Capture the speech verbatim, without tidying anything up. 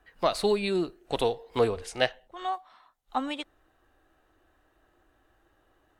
まあそういうことのようですね。このアメリカ